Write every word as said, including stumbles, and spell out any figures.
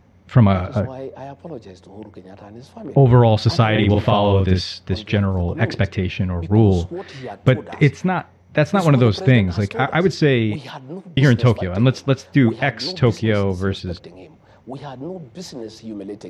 from a, a why I apologize to Uhuru Kenyatta and his family. Overall society will follow this this general expectation or rule, but it's not. That's not one of those things. Like I, I would say here in Tokyo, and let's let's do ex Tokyo versus. We had no business humiliating